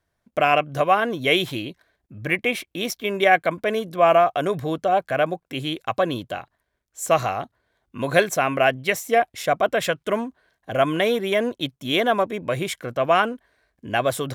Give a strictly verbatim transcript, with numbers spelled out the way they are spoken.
प्रारब्धवान् यैः British east इण्डियाकम्पनीद्वारा अनुभूता करमुक्तिः अपनीता, सः मुघल्साम्राज्यस्य शपथशत्रुं रम्नैरियन् इत्येनमपि बहिष्कृतवान्, नवसुधारणानि